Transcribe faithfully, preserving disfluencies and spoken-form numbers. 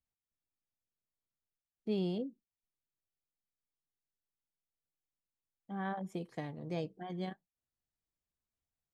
Sí. Ah, sí, claro, de ahí para allá.